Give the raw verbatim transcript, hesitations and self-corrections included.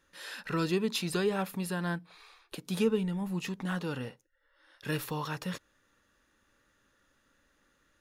راجع به چیزایی حرف میزنن که دیگه بین ما وجود نداره. رفاقت